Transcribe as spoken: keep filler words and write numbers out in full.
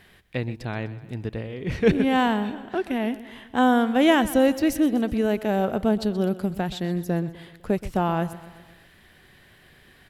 anytime in the day. Yeah, okay. Um, but yeah, so it's basically going to be like a, a bunch of little confessions and quick thoughts.